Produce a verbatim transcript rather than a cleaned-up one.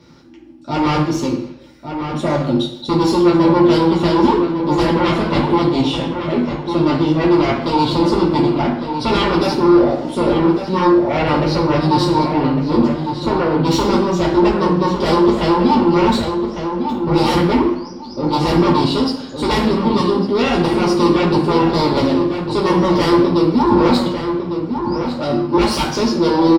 are not the same, are not so outcomes. So this is what we are trying to find the result of a particular nation, right? So that is what the optimization is in the part. So now let us know, so everything or understand what the decision making means. So decision making is nothing but we are trying to find the most desirable desirable nations, so that we will be able to a different state or different level. So when we are trying to give you most uh, most success when we